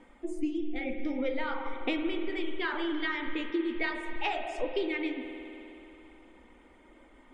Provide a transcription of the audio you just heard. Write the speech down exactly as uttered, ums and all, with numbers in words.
C L two അല്ല. M into എനിക്ക് അറിയില്ല. I am taking it as X. Okay, ഞാൻ